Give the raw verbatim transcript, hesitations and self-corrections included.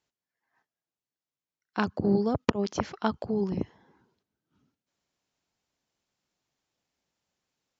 Акула против акулы.